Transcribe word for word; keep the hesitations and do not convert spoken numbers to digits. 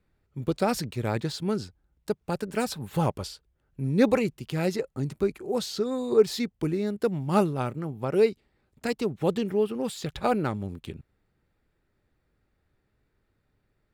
بہٕ ژاس گٔراجس منٛز تہٕ پتہٕ دراس واپس نیبرٕے تکیاز أنٛدۍ پٔکۍ اوس سٲرسٕے پلین تہٕ مل لارنہٕ ورٲے تتہ وۄدنۍ روزن اوس سیٹھاہ ناممکن۔